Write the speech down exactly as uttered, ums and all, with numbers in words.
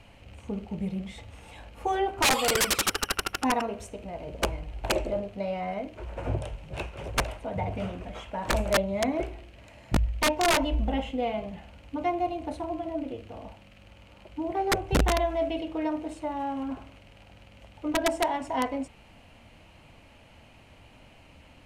full coverage. Full coverage. Parang lipstick na rin. Ayan. Gamit na yan. So, dati may brush pa akong ganyan. Ito, lip brush din. Maganda rin to. Saan ko ba nabili ito? Mura lang ito. Parang nabili ko lang to sa... Kumbaga sa, sa atin.